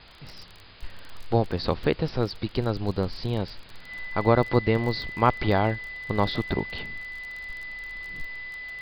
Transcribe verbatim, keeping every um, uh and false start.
Bom, pessoal, feitas essas pequenas mudancinhas, agora podemos mapear o nosso truque.